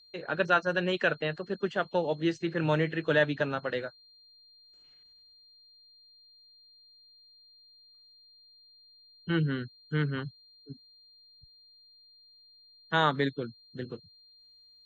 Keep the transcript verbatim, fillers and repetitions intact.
अगर ज्यादा से ज्यादा नहीं करते हैं तो फिर कुछ आपको ऑब्वियसली फिर मॉनेटरी कोलैब भी करना पड़ेगा। हम्म हम्म हम्म हम्म। हाँ बिल्कुल बिल्कुल।